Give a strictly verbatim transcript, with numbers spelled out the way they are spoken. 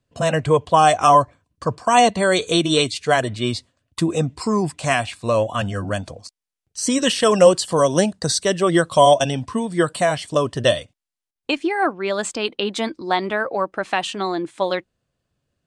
Planner to apply our proprietary eighty-eight strategies to improve cash flow on your rentals. See the show notes for a link to schedule your call and improve your cash flow today. If you're a real estate agent, lender, or professional in Fuller